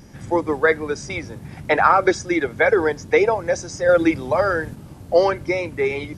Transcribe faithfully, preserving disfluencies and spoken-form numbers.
for the regular season. And obviously the veterans, they don't necessarily learn on game day. And you